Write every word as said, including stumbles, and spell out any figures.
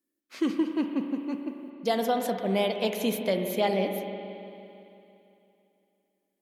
Ya nos vamos a poner existenciales.